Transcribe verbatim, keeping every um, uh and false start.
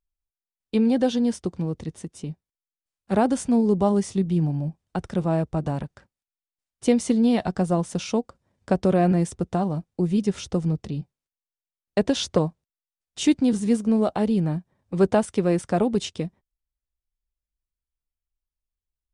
И мне даже не стукнуло тридцати. Радостно улыбалась любимому, открывая подарок. Тем сильнее оказался шок, который она испытала, увидев, что внутри. «Это что?» – чуть не взвизгнула Арина, вытаскивая из коробочки